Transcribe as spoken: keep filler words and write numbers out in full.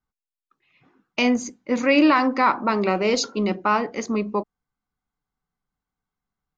En Sri Lanka, Bangladesh y Nepal es muy poco común.